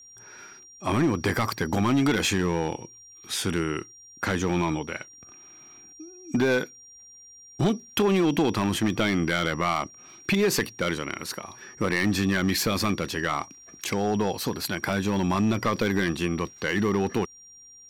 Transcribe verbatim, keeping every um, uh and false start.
あまりにもでかくてごまんにんぐらい収容する会場なので、で、本当に音を楽しみたいんであれば、ピーエー 席ってあるじゃないですか。いわゆるエンジニア、ミキサーさんたちが、ちょうどそうですね、会場の真ん中あたりぐらいに陣取って、いろいろ音を